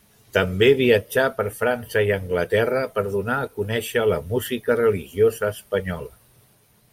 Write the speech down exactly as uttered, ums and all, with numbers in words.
També viatjà per França i Anglaterra per donar a conèixer la música religiosa espanyola.